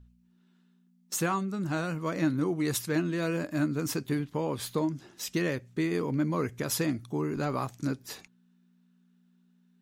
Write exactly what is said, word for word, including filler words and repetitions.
Stranden här var ännu ogästvänligare än den sett ut på avstånd, skräpig och med mörka sänkor där vattnet